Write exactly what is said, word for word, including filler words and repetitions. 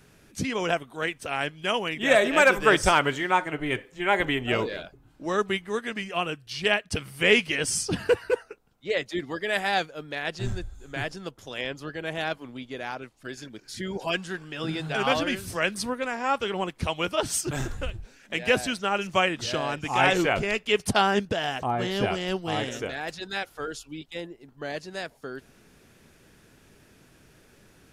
Timo would have a great time knowing. Yeah, that you might have a great this, time, but you're not going to be a, you're not going to be in yoga. Oh, yeah. We're be, we're going to be on a jet to Vegas. Yeah, dude, we're gonna have imagine the imagine the plans we're gonna have when we get out of prison with two hundred million dollars. Imagine how many friends we're gonna have. They're gonna want to come with us. And yes. Guess who's not invited, yes. Sean? The guy who can't give time back. I wham, wham, wham. Imagine that first weekend. Imagine that first.